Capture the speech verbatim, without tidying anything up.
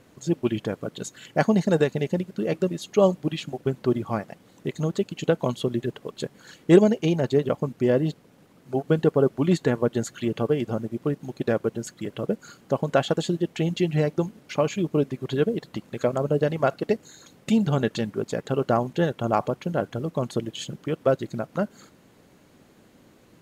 হচ্ছে bullish divergence. এখন এখানে দেখেন এখানে কিন্তু একদম স্ট্রং বুলিশ মুভমেন্ট তৈরি হয় না, এখানে হচ্ছে কিছুটা কনসোলিডেট হচ্ছে। এর মানে এই না যে যখন বেয়ারিশ মুভমেন্টের পরে বুলিশ ডাইভারজেন্স ক্রিয়েট হবে, এই ধরনের বিপরীতমুখী ডাইভারজেন্স ক্রিয়েট হবে, তখন তার সাথে সাথে যে ট্রেন্ড চেঞ্জ হয়ে একদম সরাসরি উপরের দিকে উঠে যাবে, এটা ঠিক নেই। কারণ আমরা জানি মার্কেটে তিন ধরনের ট্রেন্ড রয়েছে, একটা হলো ডাউন ট্রেন্ড, একটা হলো আপার ট্রেন্ড, আর একটা হলো কনসোলিডেশন পিরিয়ড বা যেখানে আপনার